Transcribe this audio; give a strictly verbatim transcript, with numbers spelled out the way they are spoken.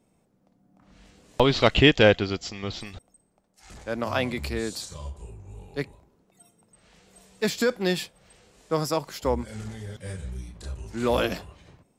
Hobbys Rakete hätte sitzen müssen. Er hat noch einen gekillt. Der, der stirbt nicht. Doch, ist auch gestorben. LOL.